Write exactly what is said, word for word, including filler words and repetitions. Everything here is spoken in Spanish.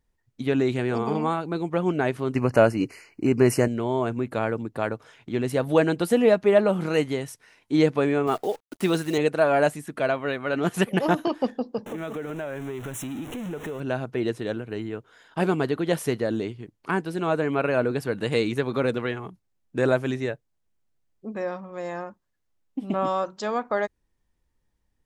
Y yo le dije a mi mamá, Ujú. mamá, ¿me compras un iPhone? Tipo, estaba así. Y me decía, no, es muy caro, muy caro. Y yo le decía, bueno, entonces le voy a pedir a los reyes. Y después mi mamá, oh, tipo, se tenía que tragar así su cara por ahí para no hacer nada. Y me acuerdo una vez me dijo así, ¿y qué es lo que vos le vas a pedir a los reyes? Y yo, ay, mamá, yo que ya sé, ya le dije. Ah, entonces no va a tener más regalo, que suerte. Hey, y se fue corriendo por mi mamá. De la felicidad. Dios mío. No, yo me acuerdo